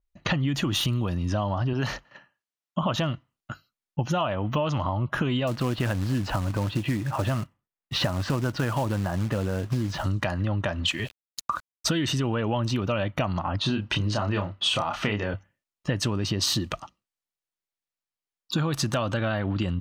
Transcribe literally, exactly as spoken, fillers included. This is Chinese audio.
看 YouTube 新闻，你知道吗？就是我好像我不知道哎、欸，我不知道为什么好像刻意要做一些很日常的东西，去好像享受这最后的难得的日常感那种感觉。所以其实我也忘记我到底在干嘛，就是平常这种耍废的在做的一些事吧。最后一直到大概五点